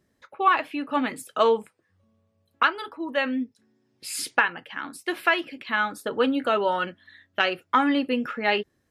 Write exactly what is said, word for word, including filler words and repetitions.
quite a few comments of, I'm going to call them spam accounts, the fake accounts that when you go on, they've only been created